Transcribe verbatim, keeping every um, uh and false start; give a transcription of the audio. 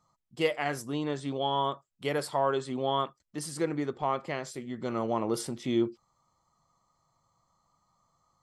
get as lean as you want, get as hard as you want. This is going to be the podcast that you're going to want to listen to.